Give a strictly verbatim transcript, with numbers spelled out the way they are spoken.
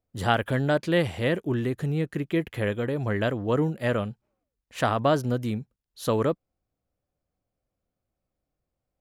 झारखंडांतले हेर उल्लेखनीय क्रिकेट खेळगडे म्हळ्यार वरुण एरोन, शाहबाज नदीम, सौरभ